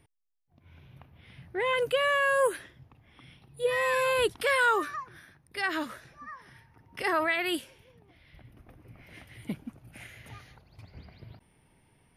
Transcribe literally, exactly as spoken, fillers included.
Run, go! Yay! Go! Go! Go, ready?